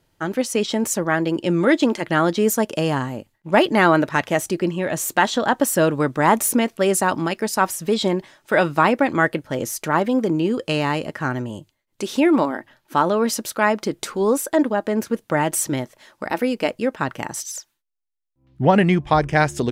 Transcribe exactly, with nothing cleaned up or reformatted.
conversations surrounding emerging technologies like A I. Right now on the podcast, you can hear a special episode where Brad Smith lays out Microsoft's vision for a vibrant marketplace driving the new A I economy. To hear more, follow or subscribe to Tools and Weapons with Brad Smith, wherever you get your podcasts. Want a new podcast to look